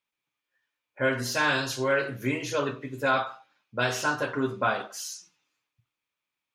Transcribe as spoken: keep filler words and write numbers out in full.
Her designs were eventually picked up by Santa Cruz Bikes.